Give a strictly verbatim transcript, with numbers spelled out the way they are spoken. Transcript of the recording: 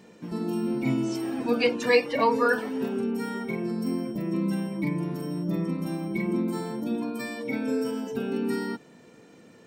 Will get draped over.